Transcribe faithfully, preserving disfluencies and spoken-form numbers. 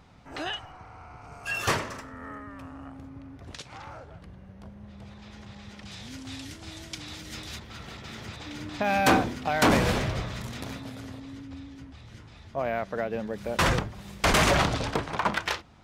Ah, Iron Maiden. Oh yeah, I forgot I didn't break that.